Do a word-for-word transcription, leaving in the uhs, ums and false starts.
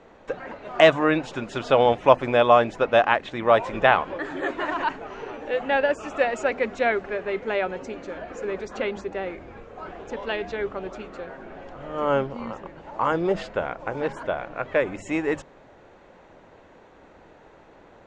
ever instance of someone flopping their lines that they're actually writing down? No, that's just a, it's like a joke that they play on the teacher, so they just change the date to play a joke on the teacher. Um, I, I missed that. I missed that. Okay, you see, it's